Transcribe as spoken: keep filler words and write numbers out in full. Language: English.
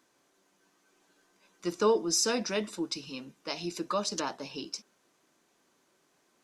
The thought was so dreadful to him that he forgot about the heat.